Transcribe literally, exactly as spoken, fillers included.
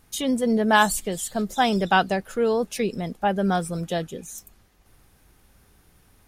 Christians in Damascus complained about their cruel treatment by the Muslim judges.